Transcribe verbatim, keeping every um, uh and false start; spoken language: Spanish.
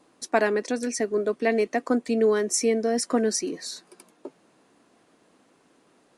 Los parámetros del segundo planeta continúan siendo desconocidos.